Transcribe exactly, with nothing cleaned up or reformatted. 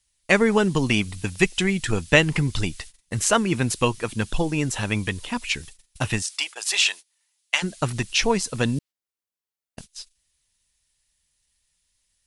Everyone believed the victory to have been complete, and some even spoke of Napoleon's having been captured, of his deposition, and of the choice of a new